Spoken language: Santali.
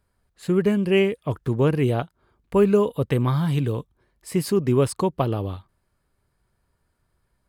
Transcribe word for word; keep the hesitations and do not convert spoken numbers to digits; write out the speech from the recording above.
ᱥᱩᱭᱰᱮᱱ ᱨᱮ ᱚᱠᱴᱳᱵᱚᱨ ᱨᱮᱭᱟᱜ ᱯᱳᱭᱞᱳ ᱚᱛᱮᱢᱟᱦᱟ ᱦᱤᱞᱳᱜ ᱥᱤᱥᱩ ᱫᱤᱵᱚᱥ ᱠᱚ ᱯᱟᱞᱟᱣᱼᱟ ᱾